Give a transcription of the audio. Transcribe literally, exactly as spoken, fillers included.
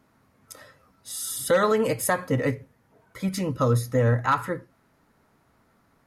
Serling accepted a teaching post there after